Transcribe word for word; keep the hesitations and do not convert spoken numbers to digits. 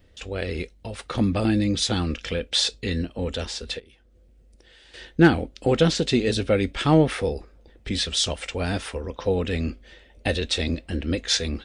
way of combining sound clips in Audacity. Now, Audacity is a very powerful piece of software for recording, editing and mixing